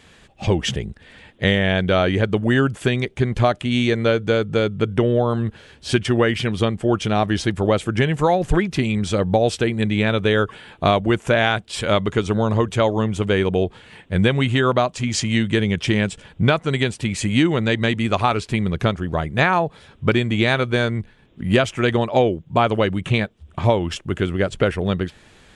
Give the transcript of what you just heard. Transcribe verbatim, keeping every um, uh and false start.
hosting. And uh, you had the weird thing at Kentucky and the, the, the, the dorm situation. It was unfortunate, obviously, for West Virginia, for all three teams, uh, Ball State and Indiana there uh, with that uh, because there weren't hotel rooms available. And then we hear about T C U getting a chance. Nothing against T C U, and they may be the hottest team in the country right now. But Indiana then yesterday going, oh, by the way, we can't host because we got Special Olympics.